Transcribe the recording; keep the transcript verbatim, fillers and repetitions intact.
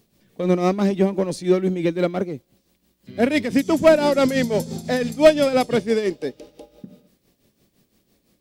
cuando nada más ellos han conocido a Luis Miguel de la Margue. Enrique, si tú fueras ahora mismo el dueño de la Presidente,